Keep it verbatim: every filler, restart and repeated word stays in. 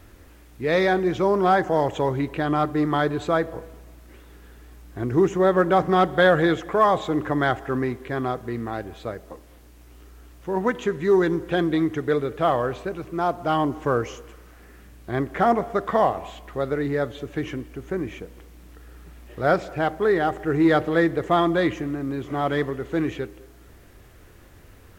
Yea, and his own life also, he cannot be my disciple. And whosoever doth not bear his cross and come after me cannot be my disciple. For which of you, intending to build a tower, sitteth not down first, and counteth the cost, whether he have sufficient to finish it? Lest, haply, after he hath laid the foundation, and is not able to finish it,